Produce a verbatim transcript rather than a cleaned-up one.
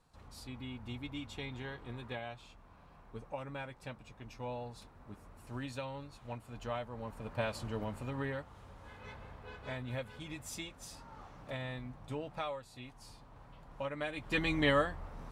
C D D V D changer in the dash with automatic temperature controls with three zones, one for the driver, one for the passenger, one for the rear. And you have heated seats and dual power seats, automatic dimming mirror,